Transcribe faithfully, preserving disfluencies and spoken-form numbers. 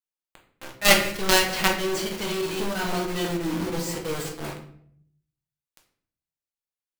동안 작은 새들이 뛰어먹는 모습에서